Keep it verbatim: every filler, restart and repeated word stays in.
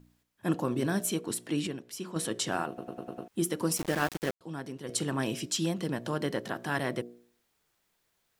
în combinație cu sprijin psihosocial. Este considerat drept una dintre cele mai eficiente metode de tratare a depresiei.